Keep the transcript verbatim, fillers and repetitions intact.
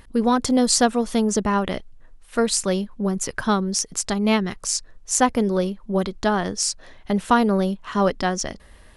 We want to know several things about it. Firstly, whence it comes, its dynamics. Secondly, what it does. And finally, how it does it.